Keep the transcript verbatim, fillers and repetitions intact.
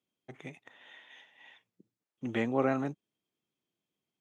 Okey. Vengo realmente